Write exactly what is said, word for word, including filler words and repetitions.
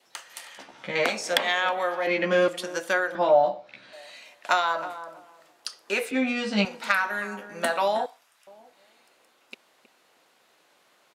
Okay, so now we're ready to move to the third hole. Um, if you're using patterned metal,